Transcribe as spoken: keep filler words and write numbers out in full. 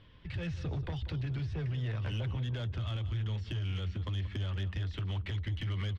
Pécresse aux portes des Deux-Sèvres hier. La candidate à la présidentielle s'est en effet arrêtée à seulement quelques kilomètres